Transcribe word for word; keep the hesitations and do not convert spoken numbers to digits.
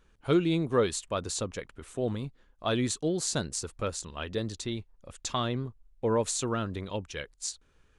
Wholly engrossed by the subject before me, I lose all sense of personal identity, of time, or of surrounding objects.